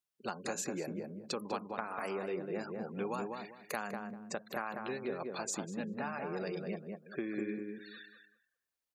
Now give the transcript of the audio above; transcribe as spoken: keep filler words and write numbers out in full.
หลังเกษียณจนวันตายอะไรอย่างเงี้ยผมหรือว่าการจัดการเรื่องเกี่ยวกับภาษีเงินได้อะไรอย่างเงี้ยคือ